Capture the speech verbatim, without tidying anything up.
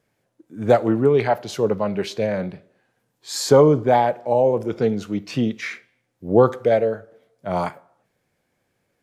that we really have to sort of understand so that all of the things we teach work better, uh,